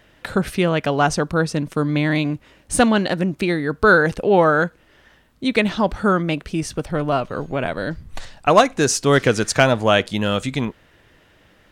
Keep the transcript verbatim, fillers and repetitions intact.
her feel like a lesser person for marrying someone of inferior birth, or you can help her make peace with her love or whatever. I like this story because it's kind of like, you know, if you can